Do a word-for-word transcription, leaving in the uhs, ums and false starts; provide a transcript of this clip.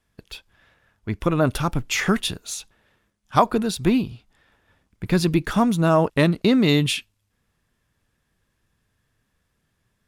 it. We put it on top of churches. How could this be? Because it becomes now an image